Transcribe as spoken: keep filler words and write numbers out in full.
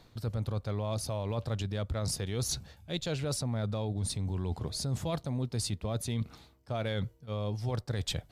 pentru a te lua sau a lua tragedia prea în serios. Aici aș vrea să mai adaug un singur lucru. Sunt foarte multe situații care uh, vor trece.